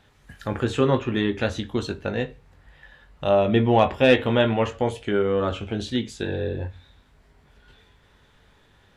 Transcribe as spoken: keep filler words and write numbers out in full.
Impressionnant tous les classicos cette année. Euh, mais bon, après, quand même, moi je pense que la Champions League, c'est